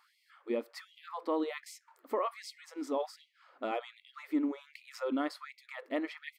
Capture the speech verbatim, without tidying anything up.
We have two level Dolly X, for obvious reasons also. Uh, I mean, Oblivion Wing is a nice way to get energy back